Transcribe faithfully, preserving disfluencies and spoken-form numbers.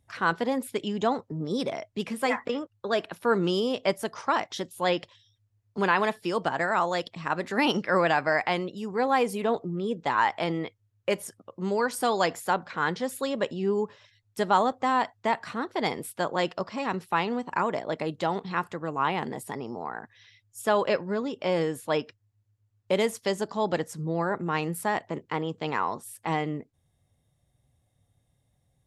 confidence that you don't need it. Because yeah. I think like for me, it's a crutch. It's like when I want to feel better, I'll like have a drink or whatever. And you realize you don't need that. And it's more so like subconsciously, but you develop that, that confidence that like, okay, I'm fine without it. Like I don't have to rely on this anymore. So it really is like, it is physical, but it's more mindset than anything else. And